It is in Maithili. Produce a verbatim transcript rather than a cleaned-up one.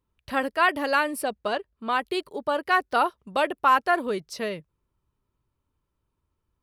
ठढ़का ढलानसब पर माटिक ऊपरका तह बड्ड पातर होइत छै।